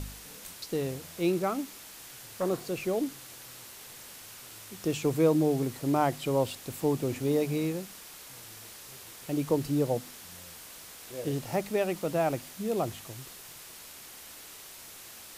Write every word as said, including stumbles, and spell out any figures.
De ingang van het station. Het is zoveel mogelijk gemaakt zoals de foto's weergeven. En die komt hierop. Is het hekwerk wat dadelijk hier langs komt.